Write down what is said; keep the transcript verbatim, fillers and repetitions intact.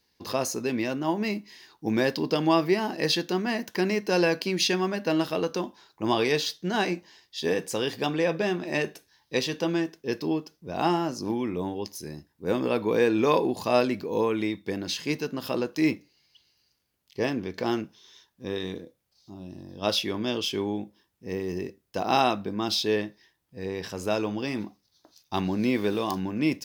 אותך השדה מיד נעמי, ומאת רות המואביה, אשת המת, קנית להקים שם המת על נחלתו. כלומר, יש תנאי שצריך גם לייבם את אשת המת, את רות, ואז הוא לא רוצה. ויאמר הגואל, לא אוכל לגאול לי, פן אשחית את נחלתי. כן, וכאן אה, רש"י אומר שהוא אה, טעה במה שחז"ל אומרים, עמוני ולא עמונית,